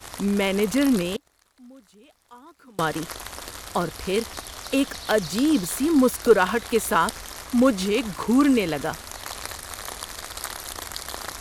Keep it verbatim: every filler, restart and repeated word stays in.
Manager نے مجھے آنکھ ماری اور پھر ایک عجیب سی مسکراہٹ کے ساتھ مجھے گھورنے لگا۔